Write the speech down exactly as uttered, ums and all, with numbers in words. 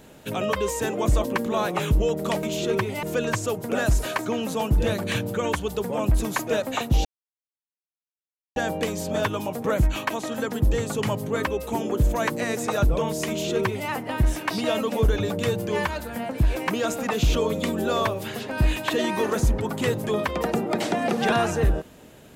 I know the send WhatsApp reply. Woke up, you shaking, feeling so blessed. Goons on deck, girls with the one-two step. Champagne smell on my breath. Hustle every day so my bread go come with fried eggs. See, I don't see shaking. Me, I no go relegate though. Me, I still they show you love. Share you go reciprocate though. Jazz it.